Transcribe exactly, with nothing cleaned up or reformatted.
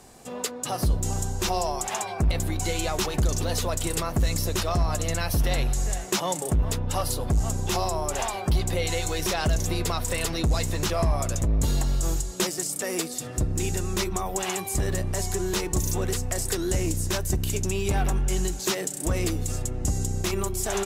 Hustle hard. Every day I wake up blessed, so I give my thanks to God. And I stay humble, hustle hard. Get paid eight ways, gotta feed my family, wife and daughter. Uh, it's a stage, need to make my way into the Escalade before this escalates. About to kick me out, I'm in the jet waves. Ain't no telling